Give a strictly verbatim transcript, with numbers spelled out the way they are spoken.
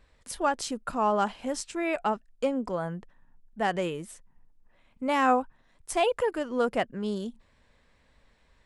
It's what you call a history of England, that is. Now, take a good look at me.